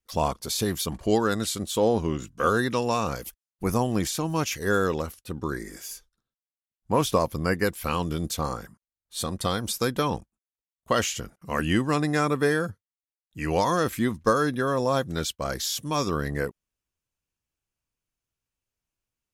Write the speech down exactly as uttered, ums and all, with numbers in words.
clock to save some poor innocent soul who's buried alive with only so much air left to breathe. Most often they get found in time. Sometimes they don't. Question: are you running out of air? You are if you've buried your aliveness by smothering it